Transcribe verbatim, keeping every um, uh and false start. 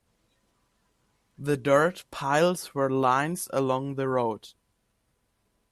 The dirt piles were lines along the road.